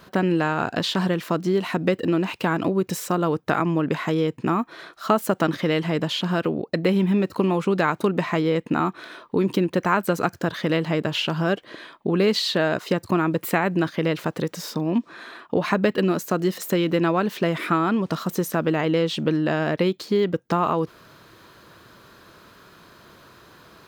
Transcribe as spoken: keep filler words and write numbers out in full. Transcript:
للشهر الفضيل حبيت إنه نحكي عن قوة الصلاة والتأمل بحياتنا، خاصة خلال هيدا الشهر، وقد إيه مهم تكون موجودة على طول بحياتنا، ويمكن بتتعزز أكتر خلال هيدا الشهر، وليش فيها تكون عم بتساعدنا خلال فترة الصوم. وحبيت إنه استضيف السيدة نوال فليحان، متخصصة بالعلاج بالريكي بالطاقة